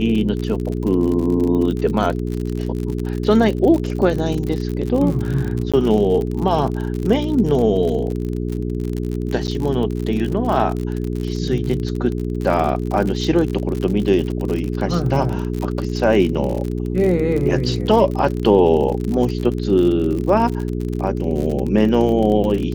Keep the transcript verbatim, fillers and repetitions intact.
の彫刻で、まあ、そんなに大きくはないんですけど、うん、その、まあ、メインの出し物っていうのは、翡翠で作った、あの白いところと緑のところを生かした白菜のやつと、あともう一つは、あの目の